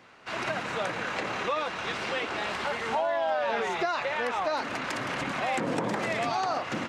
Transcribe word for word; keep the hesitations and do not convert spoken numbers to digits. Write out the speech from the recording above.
Look at that sucker. Look, just wait, man. They're stuck. They're stuck. Oh,